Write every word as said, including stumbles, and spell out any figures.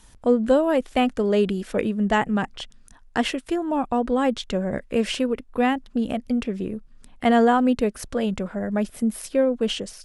Although I thank the lady for even that much, I should feel more obliged to her if she would grant me an interview and allow me to explain to her my sincere wishes